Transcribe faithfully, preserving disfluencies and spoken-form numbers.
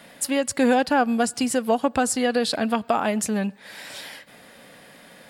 Was wir jetzt gehört haben, was diese Woche passiert ist, einfach bei Einzelnen.